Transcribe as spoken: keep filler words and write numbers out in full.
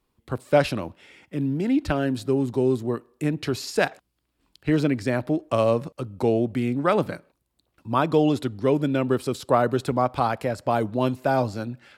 professional. And many times those goals were intersect. Here's an example of a goal being relevant. My goal is to grow the number of subscribers to my podcast by one thousand